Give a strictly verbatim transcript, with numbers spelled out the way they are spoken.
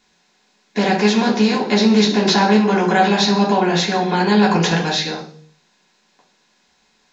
Per aquest motiu és indispensable involucrar la seva població humana en la conservació.